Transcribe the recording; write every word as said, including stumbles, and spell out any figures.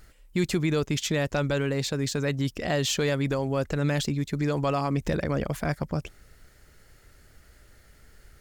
YouTube videót is csináltam belőle, és az is az egyik első olyan videóm volt, a másik YouTube videóm valaha, ami tényleg nagyon felkapott.